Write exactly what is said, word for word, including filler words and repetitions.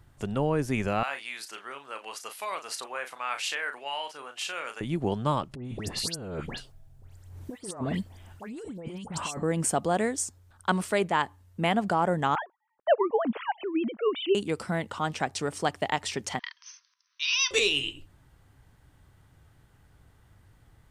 The noise either I used the room that was the farthest away from our shared wall to ensure that you will not be disturbed. Missus Roman, are you admitting to harboring subletters? I'm afraid that, man of God or not, we're going to have to renegotiate your current contract to reflect the extra tenants. Abby!